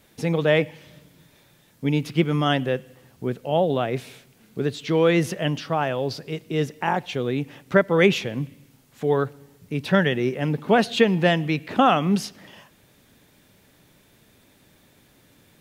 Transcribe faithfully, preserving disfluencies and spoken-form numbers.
Single day, we need to keep in mind that with all life, with its joys and trials, it is actually preparation for eternity. And the question then becomes,